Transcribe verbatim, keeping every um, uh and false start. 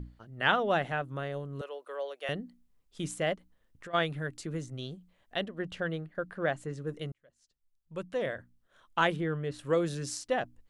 "Now I have my own little girl again," he said, drawing her to his knee and returning her caresses with interest. "But there, I hear Miss Rose's step